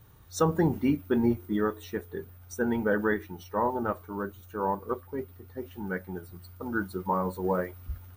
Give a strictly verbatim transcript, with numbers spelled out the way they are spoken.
Something deep beneath the Earth shifted, sending vibrations strong enough to register on earthquake detection mechanisms hundreds of miles away.